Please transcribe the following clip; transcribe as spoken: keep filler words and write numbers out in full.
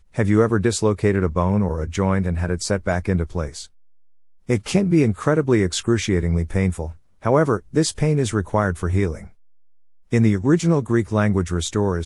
Have you ever dislocated a bone or a joint and had it set back into place? It can be incredibly excruciatingly painful, however, this pain is required for healing. In the original Greek language restores,